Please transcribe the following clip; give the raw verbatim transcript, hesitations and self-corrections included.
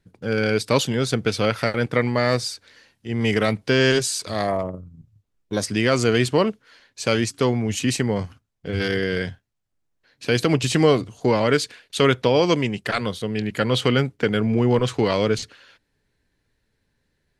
eh, Estados Unidos empezó a dejar entrar más inmigrantes a las ligas de béisbol, se ha visto muchísimo. eh, Se ha visto muchísimos jugadores, sobre todo dominicanos. Dominicanos suelen tener muy buenos jugadores.